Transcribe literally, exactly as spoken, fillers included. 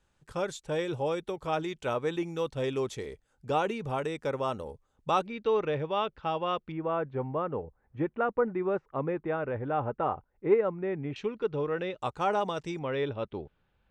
ખર્ચ થયેલ હોય તો ખાલી ટ્રાવેલિંગનો થયેલો છે, ગાડી ભાડે કરવાનો, બાકી તો રહેવા, ખાવા, પીવા, જમવાનો જેટલા પણ દિવસ અમે ત્યાં રહેલા હતા એ અમને નિઃશુલ્ક ધોરણે અખાડામાંથી મળેલ હતું.